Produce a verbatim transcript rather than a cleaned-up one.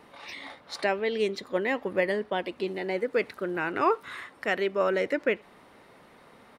Stove వెలిగించుకొని ఒక వెడల్పాటి గిన్నె అనేది పెట్టుకున్నాను. కర్రీ బౌల్ అయితే పెట్